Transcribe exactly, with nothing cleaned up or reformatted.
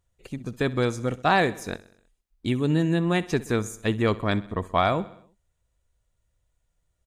які до тебе звертаються, і вони не мечаться з Ideal Client Profile,